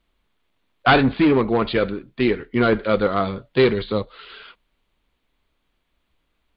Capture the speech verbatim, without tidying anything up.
I didn't see anyone going to other theater, you know, other uh, theaters. So